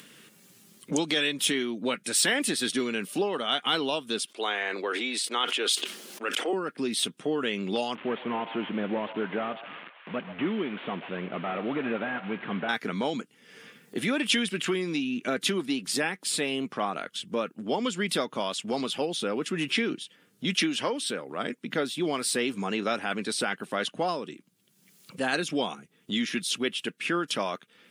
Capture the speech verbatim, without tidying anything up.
we'll get into what DeSantis is doing in Florida. I, I love this plan where he's not just rhetorically supporting law enforcement officers who may have lost their jobs, but doing something about it. We'll get into that when we come back in a moment. If you had to choose between the uh, two of the exact same products, but one was retail costs, one was wholesale, which would you choose? You choose wholesale, right? Because you want to save money without having to sacrifice quality. That is why you should switch to Pure Talk